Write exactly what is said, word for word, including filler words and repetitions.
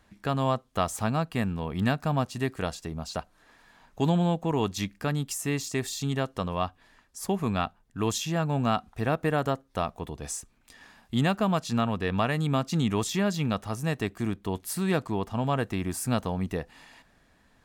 実家のあった佐賀県の田舎町で暮らしていました。子供の頃、実家に帰省して不思議だったのは、祖父がロシア語がペラペラだったことです。田舎町なので稀に町にロシア人が訪ねてくると通訳を頼まれている姿を見て、